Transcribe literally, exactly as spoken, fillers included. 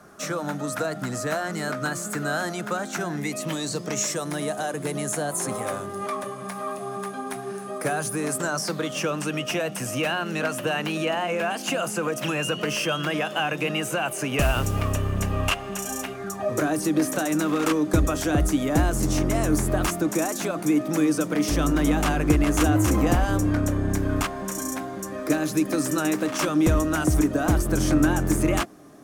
Чем обуздать нельзя, ни одна стена ни почем, ведь мы запрещенная организация. Каждый из нас обречен замечать изъян мироздания, и расчесывать мы запрещенная организация. Братья без тайного рукопожатия, сочиняю став стукачок, ведь мы запрещенная организация. Каждый, кто знает, о чем я, у нас в рядах старшина, ты зря.